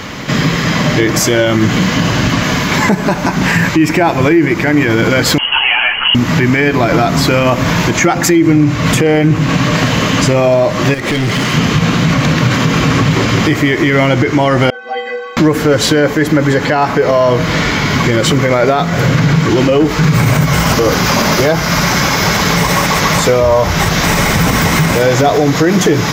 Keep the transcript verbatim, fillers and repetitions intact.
It's um, you just can't believe it, can you? That there's something be made like that. So the tracks even turn, so they can, if you're on a bit more of a like a rougher surface, maybe it's a carpet or you know something like that, it will move. But yeah, so there's that one printing.